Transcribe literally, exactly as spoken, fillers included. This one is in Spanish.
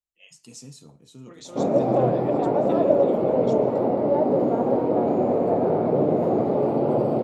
Es que es eso, eso es lo Porque que solo se intenta efectos especiales.